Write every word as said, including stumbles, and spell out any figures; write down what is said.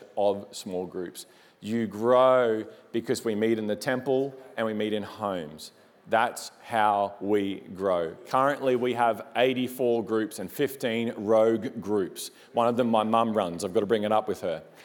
of small groups. You grow because we meet in the temple and we meet in homes. That's how we grow. Currently, we have eighty-four groups and fifteen rogue groups. One of them my mum runs. I've got to bring it up with her.